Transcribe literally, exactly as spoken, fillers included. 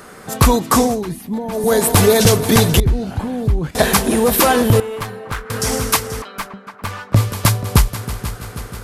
Coucou, Small West, Yellow Big Uku. You were falling.